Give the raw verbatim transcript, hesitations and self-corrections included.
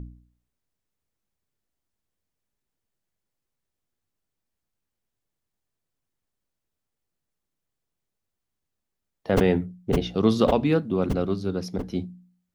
تمام ماشي، رز ابيض ولا رز بسمتي؟